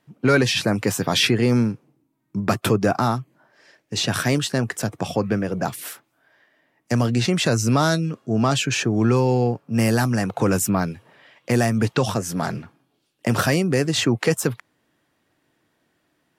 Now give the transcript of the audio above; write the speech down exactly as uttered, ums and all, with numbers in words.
לא אלה שיש להם כסף, עשירים בתודעה, זה שהחיים שלהם קצת פחות במרדף. הם מרגישים שהזמן הוא משהו שהוא לא נעלם להם כל הזמן, אלא הם בתוך הזמן. הם חיים באיזשהו קצב